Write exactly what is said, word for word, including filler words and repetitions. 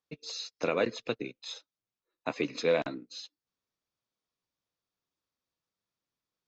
Treballs petits, a fills grans.